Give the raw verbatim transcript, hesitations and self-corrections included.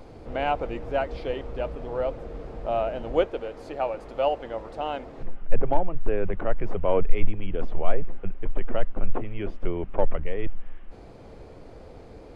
Map of the exact shape, depth of the rip, uh, and the width of it, to see how it's developing over time. At the moment, the, the crack is about eighty meters wide. If the crack continues to propagate,